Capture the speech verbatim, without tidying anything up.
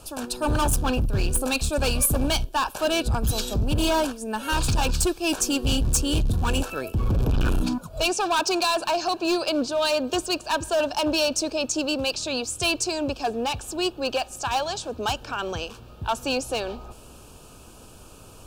from Terminal twenty-three. So make sure that you submit that footage on social media using the hashtag two K T V T twenty-three. Thanks for watching, guys. I hope you enjoyed this week's episode of N B A two K T V. Make sure you stay tuned because next week we get stylish with Mike Conley. I'll see you soon.